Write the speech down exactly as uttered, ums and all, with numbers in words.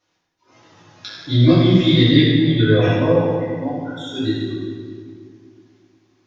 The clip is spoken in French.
Ils momifient les dépouilles de leurs morts et mangent ceux des autres.